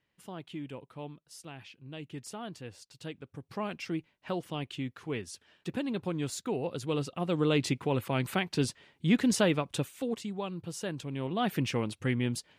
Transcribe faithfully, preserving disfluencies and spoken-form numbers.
healthiq.com slash naked scientist to take the proprietary Health I Q quiz. Depending upon your score, as well as other related qualifying factors, you can save up to forty-one percent on your life insurance premiums